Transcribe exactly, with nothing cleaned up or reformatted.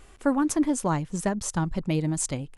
For once in his life, Zeb Stump had made a mistake.